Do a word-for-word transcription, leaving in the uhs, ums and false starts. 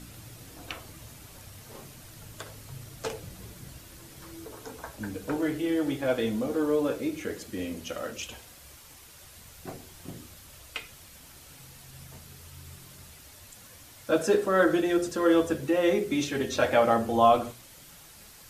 And over here we have a Motorola Atrix being charged. That's it for our video tutorial today. Be sure to check out our blog